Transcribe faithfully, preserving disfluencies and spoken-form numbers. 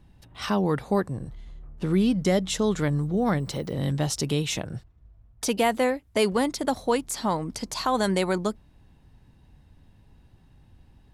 Howard Horton, three dead children warranted an investigation. Together, they went to the Hoyts' home to tell them they were looking